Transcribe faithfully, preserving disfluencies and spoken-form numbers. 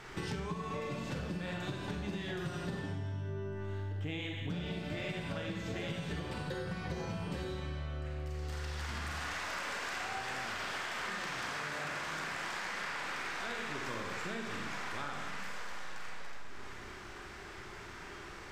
Can't win, can't play, can't show. Thank you, folks. Thank you. Wow.